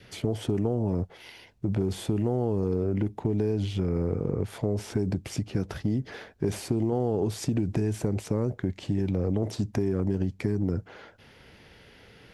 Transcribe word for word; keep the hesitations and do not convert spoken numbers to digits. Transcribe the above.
selon, euh, ben, selon euh, le collège euh, français de psychiatrie et selon aussi le D S M cinq, qui est la- l'entité américaine